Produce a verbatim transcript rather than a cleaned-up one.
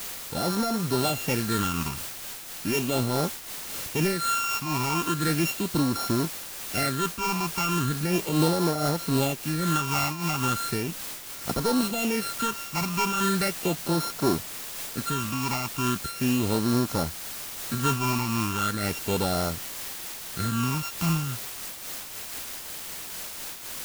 Záznam dva Ferdinanda. Jednoho, ten je sluhou u drevišti průchu a vypil mu tam hrdnej omylem láhok nějakýho mazánu na vlasy a potom znám ještě Ferdinanda Kokosku, co sbírá ty psí hovínka. Zubů není žádná škoda. No, pane.